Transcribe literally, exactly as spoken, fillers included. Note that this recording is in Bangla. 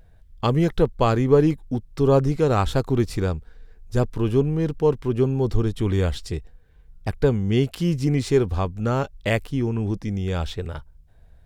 আমি একটা পারিবারিক উত্তরাধিকার আশা করেছিলাম যা প্রজন্মের পর প্রজন্ম ধরে চলে আসছে। একটা মেকি জিনিসের ভাবনা একই অনুভূতি নিয়ে আসে না।